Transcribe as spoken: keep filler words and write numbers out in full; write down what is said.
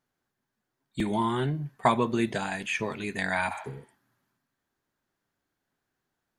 Yuan probably died shortly thereafter.